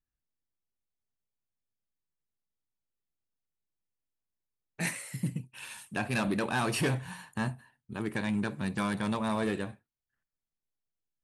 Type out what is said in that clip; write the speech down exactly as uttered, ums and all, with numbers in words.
Đã khi nào bị knock out chưa? Hả? Đã bị các anh đập cho cho knock out bao giờ chưa?